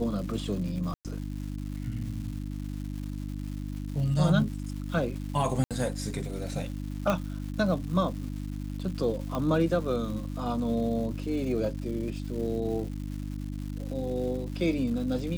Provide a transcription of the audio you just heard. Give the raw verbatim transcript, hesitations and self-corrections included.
うな部署にいます。こんな、まあ、はい。あ、ごめんなさい、続けてください。あ、なんかまあちょっとあんまり多分あの経理をやってる人、経理にな馴染み